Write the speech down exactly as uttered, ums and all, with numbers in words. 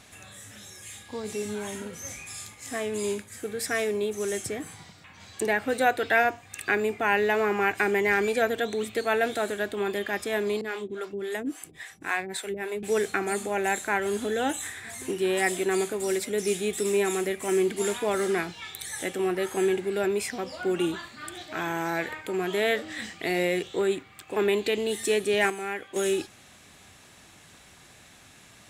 কই আমি সায়নী শুধু সায়নী বলেছে। দেখো যতটা আমি পারলাম আমার মানে আমি যতটা বুঝতে পারলাম ততটা তোমাদের কাছে আমি নামগুলো বললাম। আর আসলে আমি বল আমার বলার কারণ হলো যে একজন আমাকে বলেছিল দিদি তুমি আমাদের কমেন্টগুলো পড়ো না, তাই তোমাদের কমেন্টগুলো আমি সব পড়ি। আর তোমাদের ওই কমেন্টের নিচে যে আমার ওই